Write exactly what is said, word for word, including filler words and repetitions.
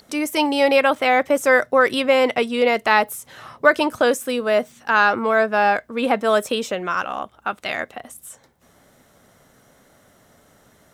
Inducing neonatal therapists or, or even a unit that's working closely with uh, more of a rehabilitation model of therapists.